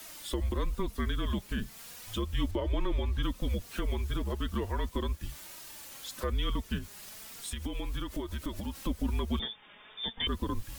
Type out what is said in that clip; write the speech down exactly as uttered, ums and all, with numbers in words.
ସମ୍ଭ୍ରାନ୍ତ ଶ୍ରେଣୀର ଲୋକେ ଯଦିଓ ବାମନ ମନ୍ଦିରକୁ ମୁଖ୍ୟ ମନ୍ଦିର ଭାବେ ଗ୍ରହଣ କରନ୍ତି, ସ୍ଥାନୀୟ ଲୋକେ ଶିବ ମନ୍ଦିରକୁ ଅଧିକ ଗୁରୁତ୍ୱପୂର୍ଣ୍ଣ ବୋଲି କରନ୍ତି।